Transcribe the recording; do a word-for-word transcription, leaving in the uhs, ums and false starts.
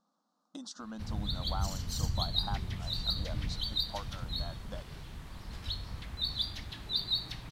instrumental in allowing SoFi to happen, right? I mean, yeah, he's a big partner in that, that